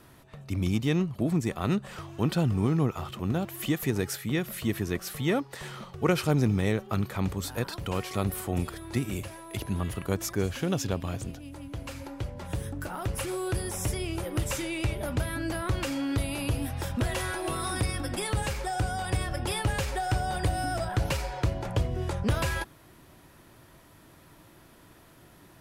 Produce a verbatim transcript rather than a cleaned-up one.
Die Medien rufen Sie an unter null null achthundert vier vier sechs vier vier vier sechs vier oder schreiben Sie eine Mail an campus at deutschlandfunk punkt de. Ich bin Manfred Götzke, schön, dass Sie dabei sind.